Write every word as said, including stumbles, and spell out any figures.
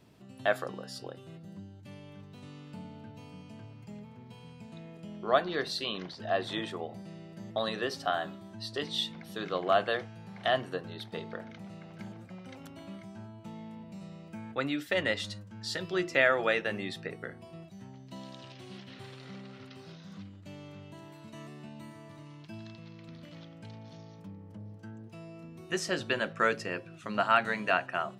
effortlessly. Run your seams as usual, only this time stitch through the leather and the newspaper. When you've finished, simply tear away the newspaper. This has been a pro tip from the hogring dot com.